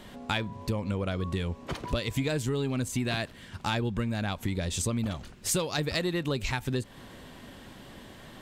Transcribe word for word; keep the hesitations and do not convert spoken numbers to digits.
I don't know what I would do. But if you guys really want to see that, I will bring that out for you guys. Just let me know. So I've edited like half of this